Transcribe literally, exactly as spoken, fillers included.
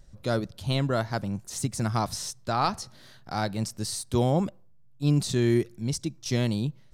Go with Canberra having six and a half start uh, against the Storm into Mystic Journey